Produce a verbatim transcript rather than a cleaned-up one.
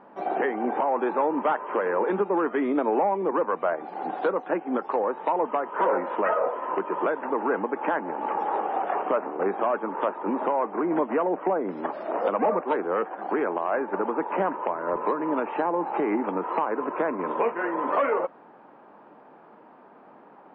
King followed his own back trail into the ravine and along the riverbank, instead of taking the course followed by Curly's sled, which had led to the rim of the canyon. Presently, Sergeant Preston saw a gleam of yellow flames, and a moment later realized that it was a campfire burning in a shallow cave in the side of the canyon. Looking!